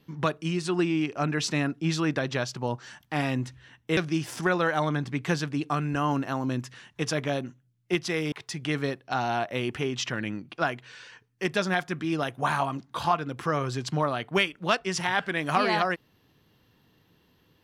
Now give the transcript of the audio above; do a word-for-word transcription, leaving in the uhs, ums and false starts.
but easily understand, easily digestible. And if the thriller element, because of the unknown element, it's like a, it's a, to give it uh, a page turning, like, it doesn't have to be like, wow, I'm caught in the prose. It's more like, wait, what is happening? Hurry, yeah. hurry.